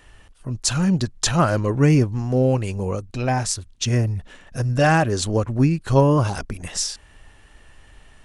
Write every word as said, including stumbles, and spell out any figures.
From time to time a ray of morning or a glass of gin, and that is what we call happiness.